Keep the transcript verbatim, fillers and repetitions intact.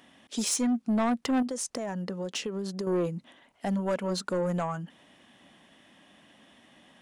He seemed not to understand what she was doing and what was going on.